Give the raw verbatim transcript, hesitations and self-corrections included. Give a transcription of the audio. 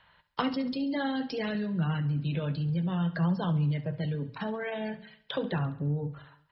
အာဂျင်တီးနားတရားရုံးကနေပြီးတော့ဒီမြန်မာခေါင်းဆောင်တွေနဲ့ပတ်သက်လို့ဖမ်းဝရမ်းထုတ်တာကို